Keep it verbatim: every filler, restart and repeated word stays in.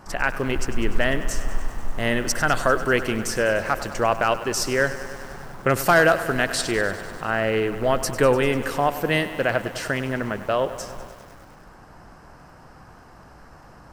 to acclimate to the event, and it was kind of heartbreaking to have to drop out this year. But I'm fired up for next year. I want to go in confident that I have the training under my belt.